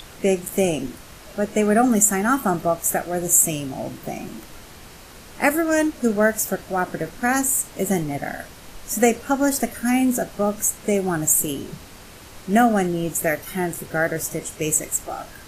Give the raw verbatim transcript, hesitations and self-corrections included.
big thing, but they would only sign off on books that were the same old thing. Everyone who works for Cooperative Press is a knitter, so they publish the kinds of books they want to see. No one needs their tenth Garter Stitch Basics book.